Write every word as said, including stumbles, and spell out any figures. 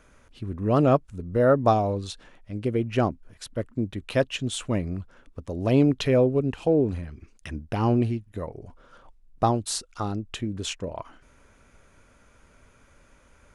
He would run up the bare boughs and give a jump, expecting to catch and swing, but the lame tail wouldn't hold him, and down he'd go, bounce onto the straw.